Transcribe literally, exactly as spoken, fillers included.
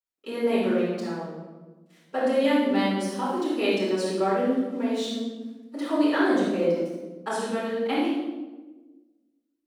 in a neighboring town. But the young man was half educated as regarded information and wholly uneducated as regarded any